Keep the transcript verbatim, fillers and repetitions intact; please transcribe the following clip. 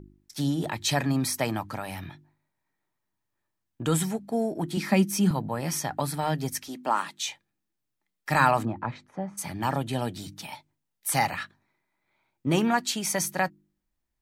ctí a černým stejnokrojem. Do zvuků utichajícího boje se ozval dětský pláč. Královně Ašce se narodilo dítě, dcera. Nejmladší sestra